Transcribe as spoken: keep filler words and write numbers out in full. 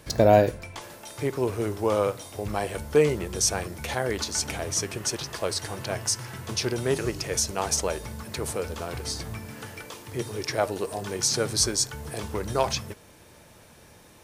G'day. People who were or may have been in the same carriage as the case are considered close contacts and should immediately test and isolate until further notice. People who travelled on these services and were not